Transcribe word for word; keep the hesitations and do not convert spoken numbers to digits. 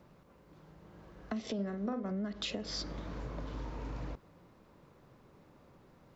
афина баба на час